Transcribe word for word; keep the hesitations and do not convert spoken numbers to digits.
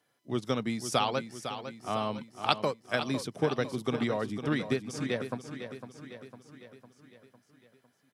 was going to be was solid. Be solid. Um, um, I thought at I least thought a quarterback was going to be R G three. Didn't see that from.